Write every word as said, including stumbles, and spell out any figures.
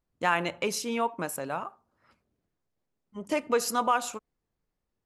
Yani eşin yok mesela. Tek başına başvur.